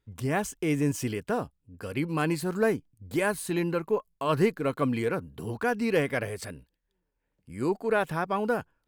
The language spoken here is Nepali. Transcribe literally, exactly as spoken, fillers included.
ग्यास एजेन्सीले त गरिब मानिसहरूलाई ग्यास सिलिन्डरको अधिक रकम लिएर धोका दिइरहेका रहेछन्। यो कुरा थाहा पाउँदा